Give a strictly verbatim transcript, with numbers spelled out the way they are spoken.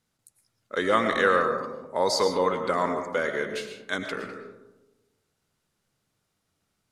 A young Arab, also loaded down with baggage, entered.